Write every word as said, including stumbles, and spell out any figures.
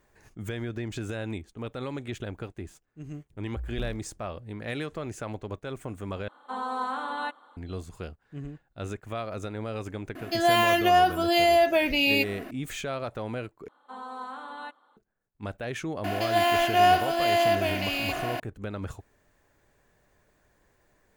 והם יודעים שזה אני. זאת אומרת, אני לא מגיש להם כרטיס. אני מקריא להם מספר. אם אין לי אותו, אני שם אותו בטלפון ומראה... אני לא זוכר. אז זה כבר, אז אני אומר, אז גם את הכרטיסי מועדון. אי אפשר, אתה אומר, מתישהו אמורה להתקשר עם אירופה, יש שם מחלוקת בין המחוקקים.